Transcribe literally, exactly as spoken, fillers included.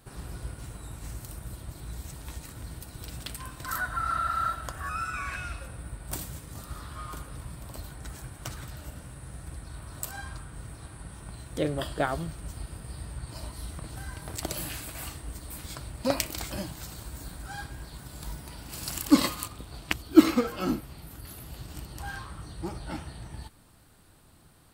Chân bọc rộng.